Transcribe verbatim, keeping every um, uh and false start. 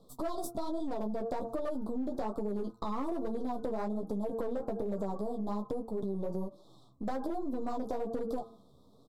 ஆப்கானிஸ்தானில் நடந்த தற்கொலை குண்டு தாக்குதலில் ஆறு வெளிநாட்டு ராணுவத்தினர் கொல்லப்பட்டுள்ளதாக நாட்டோ கூறியுள்ளது. பக்ரம் விமான தளத்திற்கு